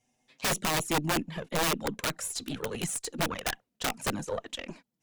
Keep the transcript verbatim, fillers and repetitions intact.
His policy wouldn't have enabled Brooks to be released in the way that Johnson is alleging.